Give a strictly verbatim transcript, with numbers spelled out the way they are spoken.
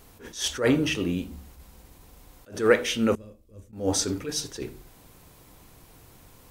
strangely, a direction of, of more simplicity.